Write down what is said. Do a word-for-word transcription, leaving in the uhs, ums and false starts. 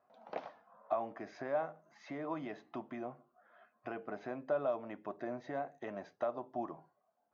Aunque sea ciego y estúpido, representa la omnipotencia en estado puro.